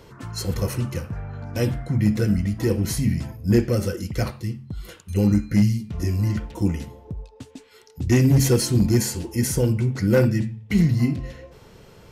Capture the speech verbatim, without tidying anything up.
centrafricain. Un coup d'état militaire ou civil n'est pas à écarter dans le pays des mille collines. Denis Sassou Nguesso est sans doute l'un des piliers